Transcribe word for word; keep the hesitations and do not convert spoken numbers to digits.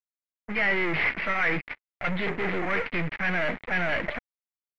Yeah, sorry. I'm just busy working, trying to, trying to,